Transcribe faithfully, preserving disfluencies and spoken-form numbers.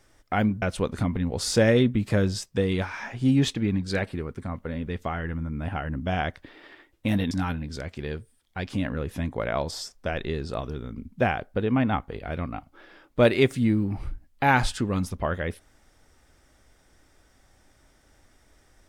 I'm that's what the company will say, because they he used to be an executive with the company. They fired him and then they hired him back, and it's not an executive. I can't really think what else that is other than that, but it might not be. I don't know. But if you asked who runs the park, I